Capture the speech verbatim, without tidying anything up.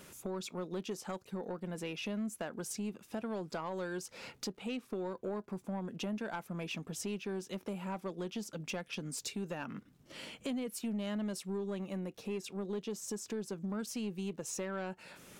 force religious healthcare organizations that receive federal dollars to pay for or perform gender affirmation procedures if they have religious objections to them. In its unanimous ruling in the case Religious Sisters of Mercy v. Becerra,